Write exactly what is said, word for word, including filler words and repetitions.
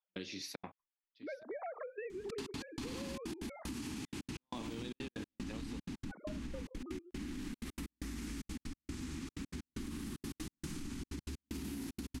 ci sta, ci sta. No, mi vedete, non so.